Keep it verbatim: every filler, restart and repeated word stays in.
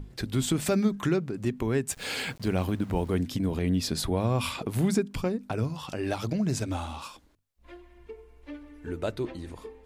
de ce fameux club des poètes de la rue de Bourgogne qui nous réunit ce soir. Vous êtes prêts? Alors, largons les amarres. Le bateau ivre.